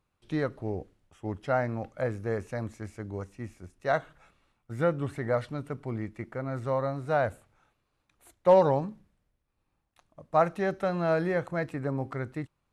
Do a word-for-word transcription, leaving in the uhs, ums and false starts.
ако случайно Ес Де Ес Ем се съгласи с тях, за досегашната политика на Зоран Заев. Второ, партията на Али Ахмед и Демократични